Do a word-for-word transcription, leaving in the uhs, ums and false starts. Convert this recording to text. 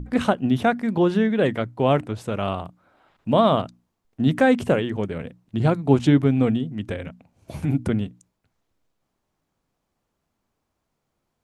にひゃくごじゅうぐらい学校あるとしたら、まあ、にかい来たらいい方だよね。にひゃくごじゅうぶんのにみたいな。本当に。